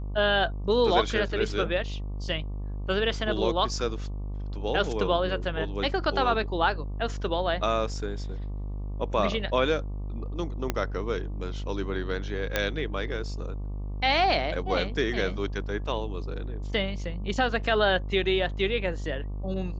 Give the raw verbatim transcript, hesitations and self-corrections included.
Uh, Blue Lock, já sabiste para veres? Sim. Estás a ver a cena Blue Lock? Isso é do futebol? É do futebol, ou exatamente. Ou é aquele que eu estava a ver com o lago? É do futebol, é? Ah, sim, sim. Opa, imagina... olha, nunca acabei, mas Oliver e Benji é, é anime, I guess, não é? É, é. É boa é, antiga, é. é do oitenta e tal, mas é anime. Sim, sim. E sabes aquela teoria, teoria quer dizer, um